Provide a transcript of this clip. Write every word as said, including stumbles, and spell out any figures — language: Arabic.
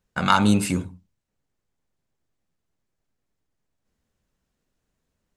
مع مين فيهم؟